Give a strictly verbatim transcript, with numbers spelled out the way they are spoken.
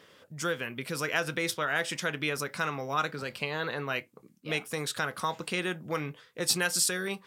driven, because like as a bass player I actually try to be as like kind of melodic as I can and like yeah. make things kind of complicated when it's necessary,